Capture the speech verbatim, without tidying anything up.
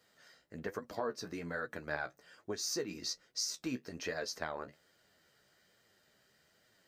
in different parts of the American map, with cities steeped in jazz talent.